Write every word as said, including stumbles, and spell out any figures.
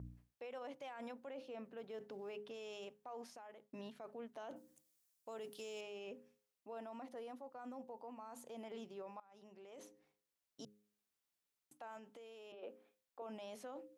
Pero este año, por ejemplo, yo tuve que pausar mi facultad porque, bueno, me estoy enfocando un poco más en el idioma inglés y bastante con eso.